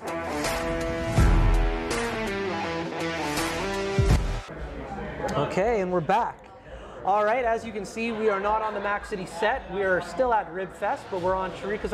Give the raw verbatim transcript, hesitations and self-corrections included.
Okay, and we're back. All right, as you can see, we are not on the Mac City set. We are still at Rib Fest, but we're on Sharika's